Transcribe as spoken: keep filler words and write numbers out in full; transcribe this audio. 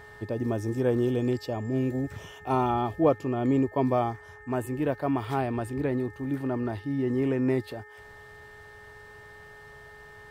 hitaji mazingira yenye ile nature ya Mungu. Uh, huwa tunaamini kwamba mazingira kama haya, mazingira yenye utulivu namna hii yenye ile nature